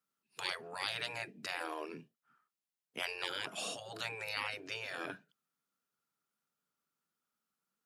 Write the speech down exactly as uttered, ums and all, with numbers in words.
by writing it down and not holding the idea